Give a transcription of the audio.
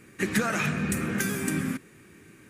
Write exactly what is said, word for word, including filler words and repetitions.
It gotta